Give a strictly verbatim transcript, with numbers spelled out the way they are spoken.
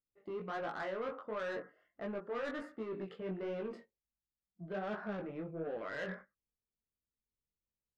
by the Iowa court, and the border dispute became named the Honey War.